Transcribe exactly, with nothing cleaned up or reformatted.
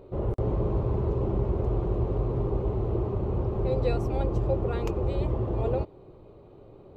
اینجا آسمان چه خوب رنگی معلوم